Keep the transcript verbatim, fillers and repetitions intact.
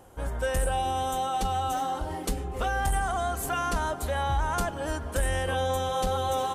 तेरा